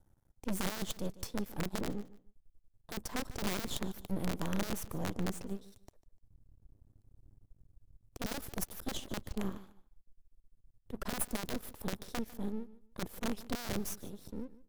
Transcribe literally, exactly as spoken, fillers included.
Die Sonne steht tief am Himmel und taucht die Landschaft in ein warmes, goldenes Licht. Die Luft ist frisch und klar. Du kannst den Duft von Kiefern und feuchtem Moos riechen